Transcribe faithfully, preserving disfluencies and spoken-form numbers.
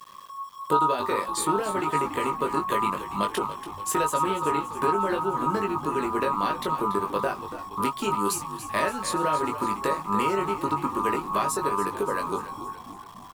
பொதுவாக சூறாவளிகளை கணிப்பது கடினம் மற்றும் சில சமயங்களில் பெருமளவு முன்னறிவிப்புகளை விட மாற்றம் கொண்டிருப்பதால் விக்கி நியூஸ் ஹேரல் சூறாவளி குறித்த நேரடி புதுப்பிப்புகளை வாசகர்களுக்கு வழங்கும்.